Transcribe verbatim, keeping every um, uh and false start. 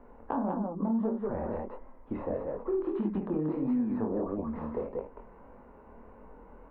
Ah, Master Fred, he said, when did you begin to use a walking stick?